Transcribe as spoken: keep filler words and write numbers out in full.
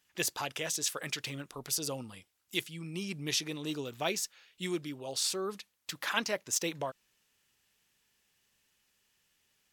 This podcast is for entertainment purposes only. If you need Michigan legal advice, you would be well served to contact the State Bar.